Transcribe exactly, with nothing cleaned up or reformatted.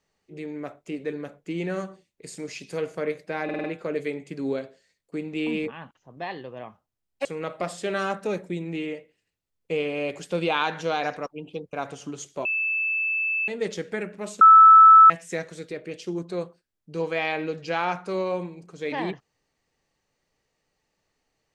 di matti- del mattino e sono uscito al Foro Italico alle ventidue. Quindi Ammazza, bello però. sono un appassionato e quindi eh, questo viaggio era proprio incentrato sullo sport. E invece per posso Venezia, cosa ti è piaciuto? Dove hai alloggiato? Cosa hai visto? Eh,